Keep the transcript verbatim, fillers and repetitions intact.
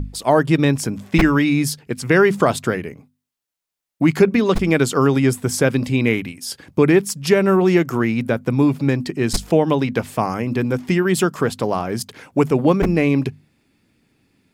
arguments and theories. It's very frustrating. We could be looking at as early as the seventeen eighties, but it's generally agreed that the movement is formally defined and the theories are crystallized with a woman named